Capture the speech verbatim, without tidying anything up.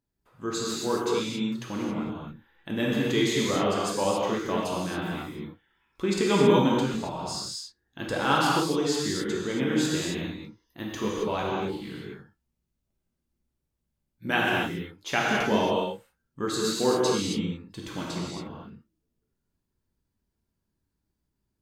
Verses fourteen to twenty-one, and then through J C Ryle's expository thoughts on Matthew. Please take a moment to pause and to ask the Holy Spirit to bring understanding and to apply what we hear. Matthew chapter twelve, verses fourteen to twenty-one.